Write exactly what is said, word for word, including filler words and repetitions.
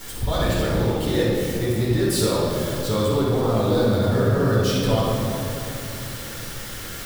punished like a little kid if you did so. So I was really going on a limb, and I heard her, and she talked